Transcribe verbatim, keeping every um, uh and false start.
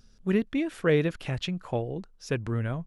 "Would it be afraid of catching cold?" said Bruno.